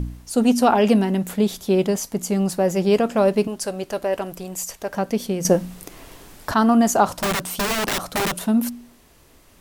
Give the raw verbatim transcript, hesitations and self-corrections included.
sowie zur allgemeinen Pflicht jedes bzw. jeder Gläubigen zur Mitarbeit am Dienst der Katechese. Kanones achthundertvier und achthundertfünf